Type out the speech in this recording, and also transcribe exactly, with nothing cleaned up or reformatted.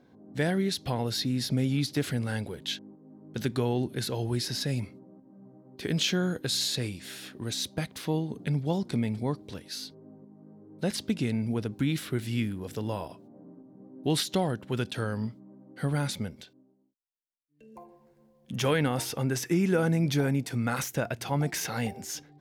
Various policies may use different language, but the goal is always the same: to ensure a safe, respectful, and welcoming workplace. Let's begin with a brief review of the law. We'll start with the term harassment. Join us on this e-learning journey to master atomic science